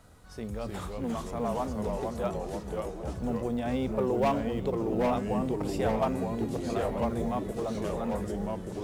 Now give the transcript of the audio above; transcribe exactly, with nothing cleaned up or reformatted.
sehingga bangsa lawan tidak mempunyai peluang untuk melakukan persiapan untuk menerima pukulan-pukulan